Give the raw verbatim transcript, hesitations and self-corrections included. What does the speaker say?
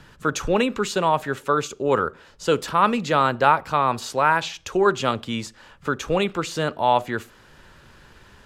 for twenty percent off your first order. So TommyJohn.com slash tour junkies for twenty percent off your